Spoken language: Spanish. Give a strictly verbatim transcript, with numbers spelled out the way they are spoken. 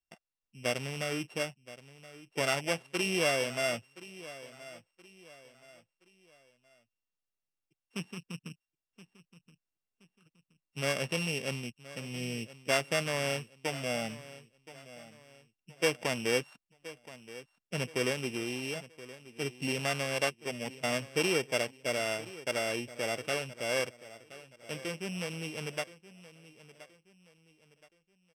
darme una ducha con agua fría además. No, es que en mi, en mi, en mi casa no es como, pues cuando es, en el pueblo donde yo vivía, el clima no era como tan frío para, para, para instalar calentador. Entonces en, mi, en, el,